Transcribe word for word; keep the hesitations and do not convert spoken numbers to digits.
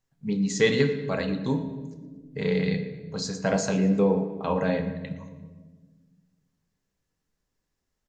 miniserie para YouTube, eh, pues estará saliendo ahora en, en